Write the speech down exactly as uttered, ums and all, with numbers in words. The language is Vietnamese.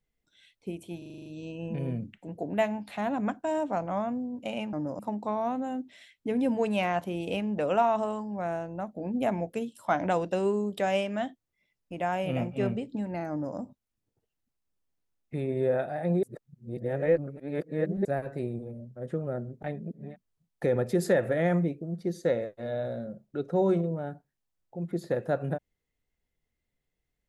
thì thì Ừ. cũng cũng đang khá là mắc á, và nó em nào nữa không có nó, giống như mua nhà thì em đỡ lo hơn, và nó cũng là một cái khoản đầu tư cho em á, thì đây Ừ. đang chưa Ừ. biết như nào nữa. Thì à, anh nghĩ thì để lấy ý kiến ra thì nói chung là anh kể mà chia sẻ với em thì cũng chia sẻ ờ, được thôi, nhưng mà cũng chia sẻ thật